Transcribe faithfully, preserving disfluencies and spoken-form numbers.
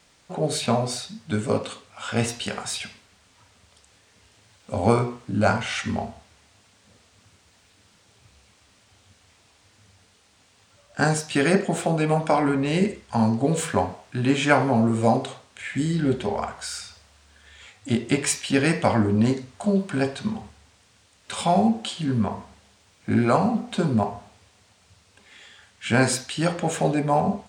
conscience de votre respiration. Relâchement. Inspirez profondément par le nez en gonflant légèrement le ventre puis le thorax. Et expirez par le nez complètement, tranquillement, lentement. J'inspire profondément